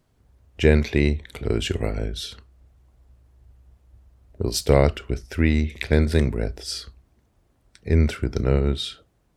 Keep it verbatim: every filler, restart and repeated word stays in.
Gently close your eyes. We'll start with three cleansing breaths, in through the nose